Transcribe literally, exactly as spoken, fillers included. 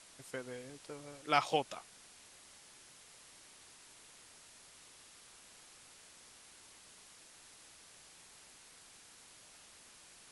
F de la J.